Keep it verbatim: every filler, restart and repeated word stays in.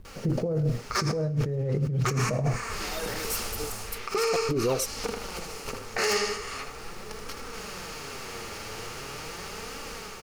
C'est quoi, c'est quoi l'intérêt? Je sais pas.